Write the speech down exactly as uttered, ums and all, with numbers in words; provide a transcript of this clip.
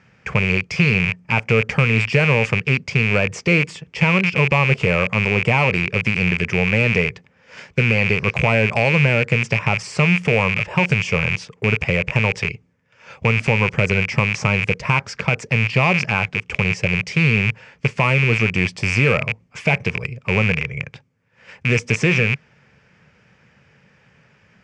twenty eighteen, after attorneys general from eighteen red states challenged Obamacare on the legality of the individual mandate. The mandate required all Americans to have some form of health insurance or to pay a penalty. When former President Trump signed the Tax Cuts and Jobs Act of twenty seventeen, the fine was reduced to zero, effectively eliminating it. This decision